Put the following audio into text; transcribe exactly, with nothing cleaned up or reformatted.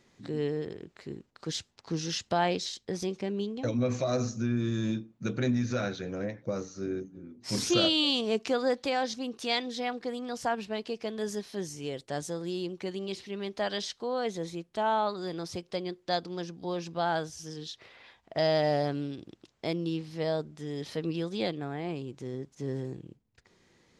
que, que, cujos, cujos pais as encaminham. É uma fase de, de aprendizagem, não é? Quase forçada. Sim, aquele até aos vinte anos é um bocadinho, não sabes bem o que é que andas a fazer. Estás ali um bocadinho a experimentar as coisas e tal, a não ser que tenham-te dado umas boas bases ahm, a nível de família, não é? E de, de,